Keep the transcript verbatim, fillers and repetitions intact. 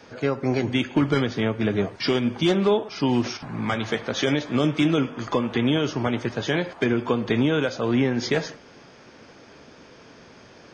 Discúlpeme, señor Quilaqueo. Yo entiendo sus manifestaciones, no entiendo el, el contenido de sus manifestaciones, pero el contenido de las audiencias